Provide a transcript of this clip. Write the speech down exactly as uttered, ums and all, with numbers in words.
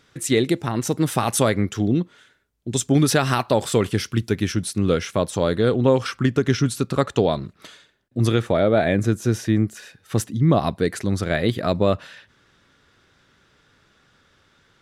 speziell gepanzerten Fahrzeugen tun. Und das Bundesheer hat auch solche splittergeschützten Löschfahrzeuge und auch splittergeschützte Traktoren. Unsere Feuerwehreinsätze sind fast immer abwechslungsreich, aber